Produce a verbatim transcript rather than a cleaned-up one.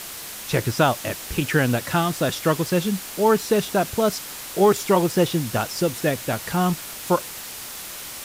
Check us out at patreon.com slash struggle session or sesh.plus or struggle session dot substack dot com for